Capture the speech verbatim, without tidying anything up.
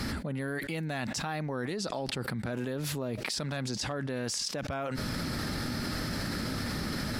when you're in that time where it is ultra competitive, like sometimes it's hard to step out and